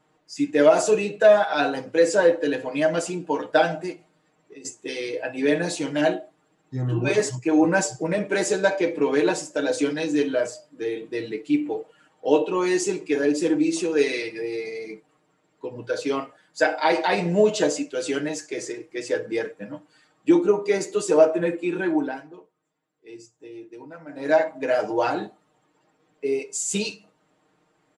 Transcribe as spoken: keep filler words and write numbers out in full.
Si te vas ahorita a la empresa de telefonía más importante este, a nivel nacional, tú ves que una, una empresa es la que provee las instalaciones de las, de, del equipo, otro es el que da el servicio de, de conmutación. O sea, hay, hay muchas situaciones que se, que se advierten, ¿no? Yo creo que esto se va a tener que ir regulando este, de una manera gradual. Eh, sí,